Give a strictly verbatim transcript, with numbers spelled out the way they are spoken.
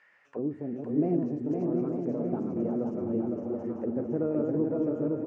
producen menos estos problemas, pero también los hay. El tercero de los grupos